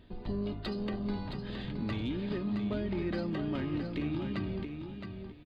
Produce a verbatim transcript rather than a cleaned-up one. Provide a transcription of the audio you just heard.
నీ వెంబడి రమ్మంటే